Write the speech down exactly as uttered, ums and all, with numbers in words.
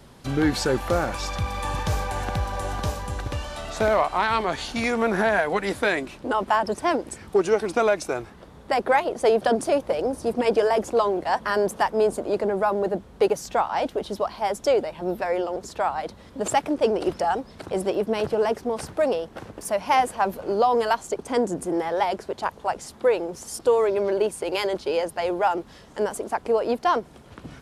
Move so fast. Sarah, I am a human hair. What do you think? Not a bad attempt. What do you reckon to the legs then? They're great. So you've done two things. You've made your legs longer, and that means that you're going to run with a bigger stride, which is what hares do. They have a very long stride. The second thing that you've done is that you've made your legs more springy. So hares have long elastic tendons in their legs, which act like springs, storing and releasing energy as they run, and that's exactly what you've done.